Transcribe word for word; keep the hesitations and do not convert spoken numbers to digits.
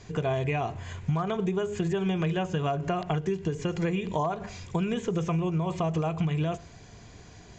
कराया गया। मानव दिवस सृजन में महिला सहभागिता अड़तीस प्रतिशत रही और उन्नीस दशमलव नौ सात लाख महिला